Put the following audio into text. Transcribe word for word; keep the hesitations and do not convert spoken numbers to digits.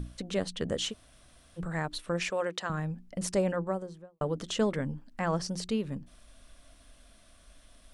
suggested that she perhaps for a shorter time and stay in her brother's villa with the children, Alice and Stephen.